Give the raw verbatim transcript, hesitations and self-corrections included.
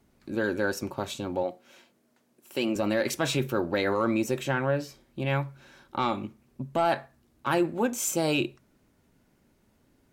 there there are some questionable things on there, especially for rarer music genres, you know? Um, but I would say